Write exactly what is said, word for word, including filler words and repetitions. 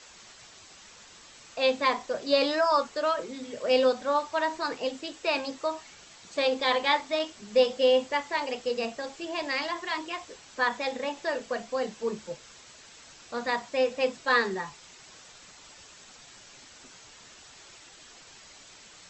Exacto. Y el otro, el otro corazón, el sistémico, se encarga de, de que esta sangre que ya está oxigenada en las branquias pase al resto del cuerpo del pulpo. O sea, se, se expanda.